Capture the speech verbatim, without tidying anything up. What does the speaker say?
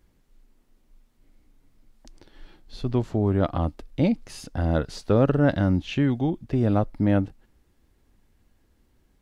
Så då får jag att x är större än tjugo delat med